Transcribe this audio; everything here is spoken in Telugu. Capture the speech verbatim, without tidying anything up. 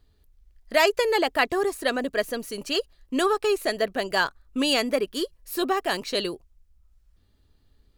రైతన్నల కఠోర శ్రమను ప్రశంసించే నువఖై సందర్భంగా మీ అందరికీ శుభాకాంక్షలు.